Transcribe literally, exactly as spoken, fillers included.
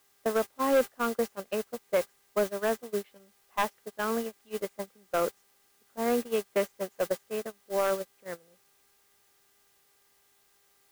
The reply of Congress on April sixth was a resolution passed with only a few dissenting votes, declaring the existence of a state of war with Germany.